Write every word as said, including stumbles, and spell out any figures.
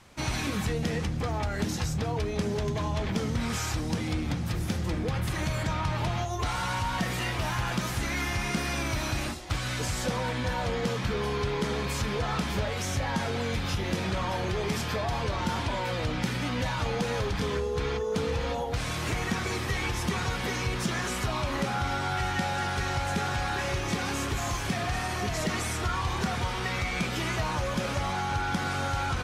And it burns, just knowing we'll all lose sleep. But once in our whole lives it had to see. So now we'll go to a place that we can always call our home. And now we'll go, and everything's gonna be just alright. Everything's gonna be just okay. Just know that we'll make it out alive.